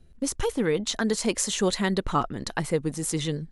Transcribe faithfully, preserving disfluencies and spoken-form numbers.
Miss Petheridge undertakes the shorthand department, I said with decision.